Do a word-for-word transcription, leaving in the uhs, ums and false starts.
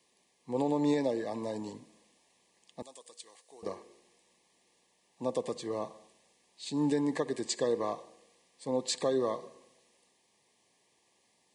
物の見えない案内人、あなたたちは不幸だ。あなたたちは神殿にかけて誓えば、その誓いは